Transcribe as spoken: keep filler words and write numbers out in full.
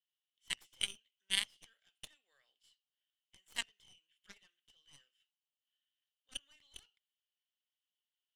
sixteen, master of two worlds, and seventeen, freedom to live. When we look